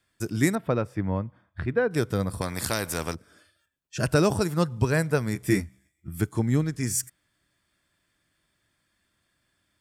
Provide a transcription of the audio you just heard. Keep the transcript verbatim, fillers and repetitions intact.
לי נפל האסימון, חידד לי יותר נכון, אני חי את זה, אבל שאתה לא יכול לבנות ברנד אמיתי, וקומיוניטיז